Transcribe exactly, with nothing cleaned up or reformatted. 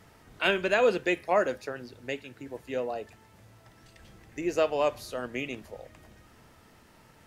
I mean, but that was a big part of turns making people feel like these level ups are meaningful.